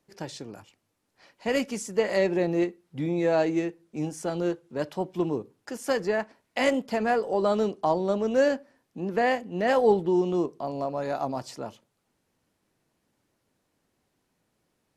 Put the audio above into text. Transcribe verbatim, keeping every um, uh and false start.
taşırlar. Her ikisi de evreni, dünyayı, insanı ve toplumu, kısaca en temel olanın anlamını ve ne olduğunu anlamaya amaçlar.